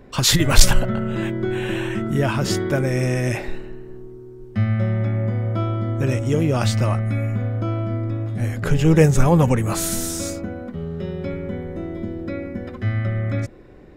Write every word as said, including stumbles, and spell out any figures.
走りました。いや、走ったね。でね、いよいよ明日は、えー、九十連山を登ります。